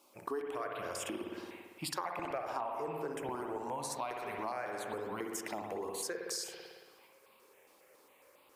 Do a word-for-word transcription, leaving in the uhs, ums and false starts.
Great podcast, too. He's talking about how inventory will most likely rise when rates come below six.